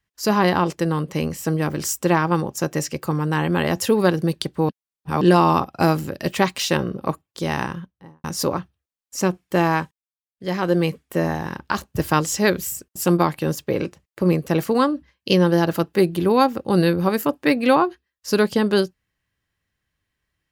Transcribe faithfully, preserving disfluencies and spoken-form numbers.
så har jag alltid någonting som jag vill sträva mot så att det ska komma närmare. Jag tror väldigt mycket på law of attraction och eh, så. Så att eh, jag hade mitt eh, attefallshus som bakgrundsbild på min telefon innan vi hade fått bygglov, och nu har vi fått bygglov, så då kan jag byta